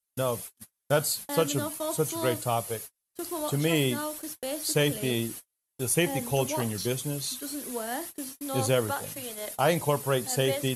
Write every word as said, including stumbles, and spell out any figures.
No, that's um, such a such a great topic. To me, now, safety, the safety um, culture the in your business doesn't work. No is everything. In it. I incorporate um, safety